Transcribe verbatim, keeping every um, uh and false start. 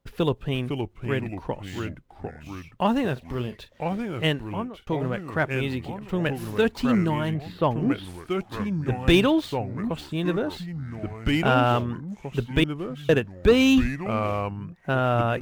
Philippine, Philippine Red, Cross. Red Cross. Red I think that's brilliant. I think that's and brilliant. I'm not talking about crap music here. I'm talking about thirty-nine songs. thirty-nine the Beatles songs across the universe. The Beatles um, across the, the universe. Let It Be. Um, uh,